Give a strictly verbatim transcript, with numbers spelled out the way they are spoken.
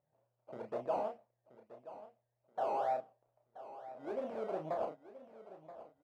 Turn the beat on. Turn the beat on. All right. You're going to do a bit of muscle. You're going to do a bit of muscle.